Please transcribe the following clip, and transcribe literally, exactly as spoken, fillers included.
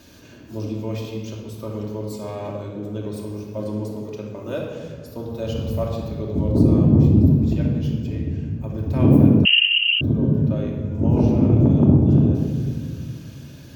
możliwości przepustowość dworca głównego są już bardzo mocno wyczerpane, stąd też otwarcie tego dworca musi nastąpić jak najszybciej, aby ta oferta, którą tutaj może